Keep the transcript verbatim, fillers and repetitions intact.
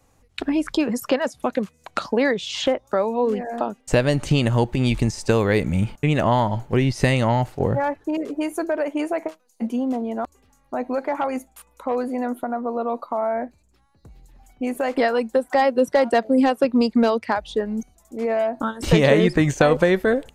Oh, he's cute. His skin is fucking clear as shit, bro. Holy yeah. fuck. seventeen, hoping you can still rate me. I mean, aw. What are you saying aw for? Yeah, he, he's a bit of, he's like a demon, you know? Like, look at how he's posing in front of a little car. He's like... Yeah, like, this guy, this guy definitely has, like, Meek Mill captions. Yeah. Honestly, yeah, you think so, Paper?